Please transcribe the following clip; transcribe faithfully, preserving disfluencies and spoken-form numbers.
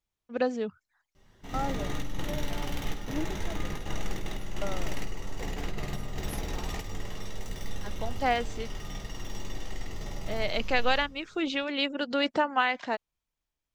no Brasil. Olha, que legal. Eu nunca tinha pensado ah, Acontece. É, é que agora me fugiu o livro do Itamar, cara.